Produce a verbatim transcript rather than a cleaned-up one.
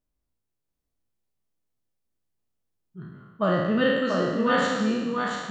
Olha, a primeira coisa, eu acho que